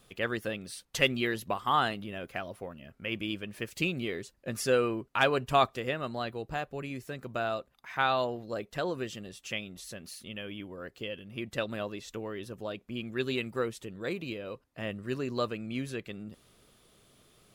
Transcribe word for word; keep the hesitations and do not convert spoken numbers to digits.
Like everything's ten years behind, you know, California, maybe even fifteen years. And so I would talk to him. I'm like, well, Pap, what do you think about how like television has changed since, you know, you were a kid? And he'd tell me all these stories of like being really engrossed in radio and really loving music and